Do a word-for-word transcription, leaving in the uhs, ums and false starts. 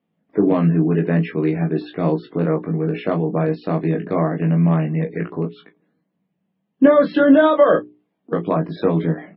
the one who would eventually have his skull split open with a shovel by a Soviet guard in a mine near Irkutsk. "No, sir, never," replied the soldier.